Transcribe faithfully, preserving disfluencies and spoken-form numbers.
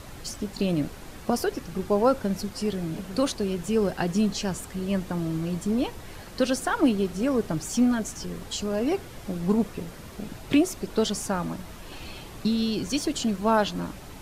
тренинг. По сути, это групповое консультирование. Mm-hmm. То, что я делаю один час с клиентом наедине, то же самое я делаю там с семнадцатью человек в группе. В принципе, то же самое. И здесь очень важно